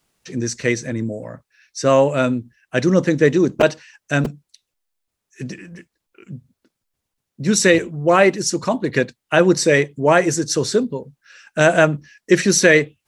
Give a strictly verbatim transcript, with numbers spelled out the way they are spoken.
in this case anymore. So um, I do not think they do it. But um, you say why it is so complicated. I would say, why is it so simple? Uh, um, if you say